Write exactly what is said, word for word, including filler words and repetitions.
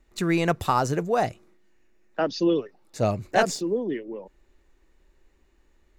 in a positive way. Absolutely. So that's, Absolutely it will.